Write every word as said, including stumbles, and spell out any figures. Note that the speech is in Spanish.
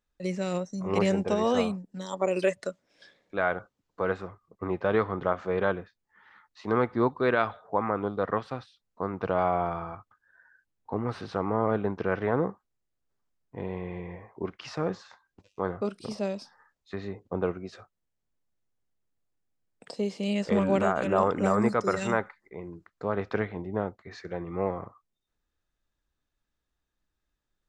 Centralizados, sí, muy querían todo y centralizado. nada para el resto. Claro, por eso, unitarios contra federales. Si no me equivoco, era Juan Manuel de Rosas contra, ¿cómo se llamaba el entrerriano? Eh, Urquiza, ¿ves? Bueno, Turquía, no, ¿sabes? sí, sí, contra Urquiza. Sí, sí, eso me El- acuerdo la, que la, lo, lo la habíamos única estudiado. persona que- en toda la historia argentina que se le animó a,